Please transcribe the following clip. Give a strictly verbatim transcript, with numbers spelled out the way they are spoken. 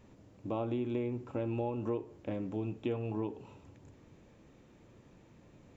Bali Lane Cranborne Road and Boon Tiong Road